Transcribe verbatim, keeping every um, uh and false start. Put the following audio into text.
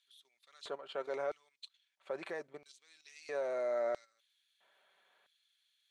نفسهم، فانا شم- شغلها لهم. فدي كانت بالنسبه لي اللي هي